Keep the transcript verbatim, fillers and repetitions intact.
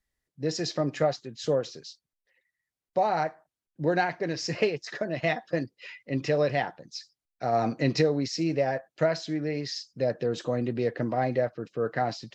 This is from trusted sources. But we're not going to say it's going to happen until it happens, um, until we see that press release that there's going to be a combined effort for a constitutional